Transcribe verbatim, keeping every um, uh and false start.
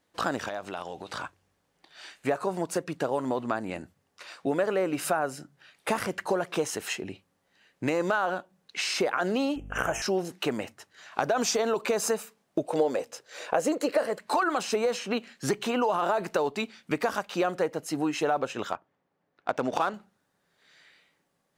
אותך, אני חייב להרוג אותך. ויעקב מוצא פתרון מאוד מעניין. הוא אומר לאליפז, קח את כל הכסף שלי. נאמר שעני חשוב כמת. אדם שאין לו כסף הוא כמו מת. אז אם תיקח את כל מה שיש לי, זה כאילו הרגת אותי, וככה קיימת את הציווי של אבא שלך. אתה מוכן?